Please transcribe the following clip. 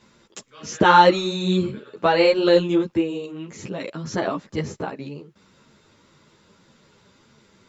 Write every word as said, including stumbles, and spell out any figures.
study, but then learn new things like outside of just studying.